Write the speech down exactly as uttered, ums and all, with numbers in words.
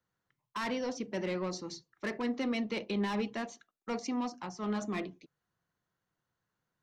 Áridos y pedregosos, frecuentemente en hábitats próximos a zonas marítimas.